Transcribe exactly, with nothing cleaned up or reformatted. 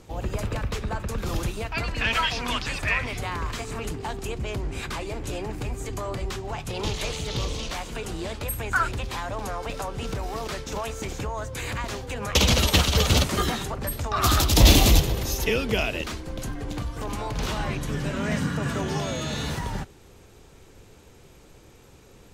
That's really a given. I am invincible and you are invisible. See, that's really a difference. Get out of my way or leave the world. The choice is yours. I don't kill my enemies. That's what the toys. Still got it. From Mumbai to the rest of the world.